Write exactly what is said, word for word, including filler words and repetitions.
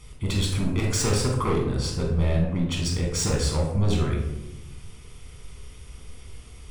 It is through excess of greatness that man reaches excess of misery.